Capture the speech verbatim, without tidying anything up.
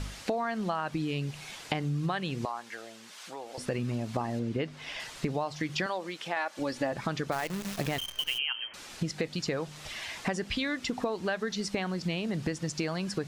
foreign lobbying, and money laundering rules that he may have violated. The Wall Street Journal recap was that Hunter Biden, again, he's fifty-two, has appeared to, quote, leverage his family's name in business dealings with